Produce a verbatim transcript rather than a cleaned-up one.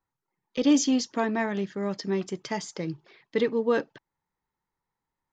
It is used primarily for automated testing, but it will work